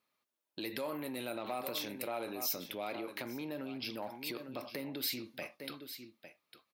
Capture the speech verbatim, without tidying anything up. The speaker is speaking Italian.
Le donne nella navata centrale del santuario camminano in ginocchio battendosi il petto.